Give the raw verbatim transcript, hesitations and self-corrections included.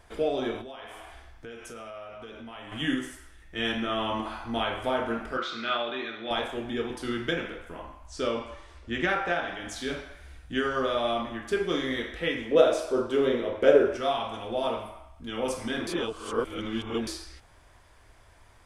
quality of life that, uh, that my youth and um, my vibrant personality and life will be able to benefit from. So you got that against you. You're, um, you're typically going to get paid less for doing a better job than a lot of, you know, us men do.